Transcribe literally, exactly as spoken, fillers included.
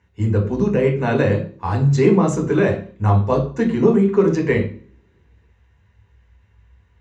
இந்த புது டயட்னால அஞ்சே மாசத்துல நான் பத்து கிலோ வெயிட் குறைஞ்சிட்டேன்.